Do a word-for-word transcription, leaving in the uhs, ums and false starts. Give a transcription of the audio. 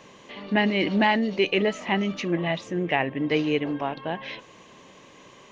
Mən e mən də elə sənin kimilərin qəlbində yerim var da.